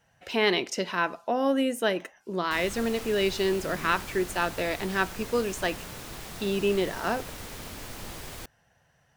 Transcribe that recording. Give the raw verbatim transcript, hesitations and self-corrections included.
panic to have all these like lies or manipulations or half truths out there and have people just like eating it up.